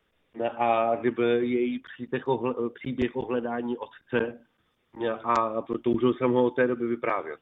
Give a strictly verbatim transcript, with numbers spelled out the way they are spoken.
a kdyby její příběh, ohle, příběh o hledání otce a toužil jsem ho od té doby vyprávět.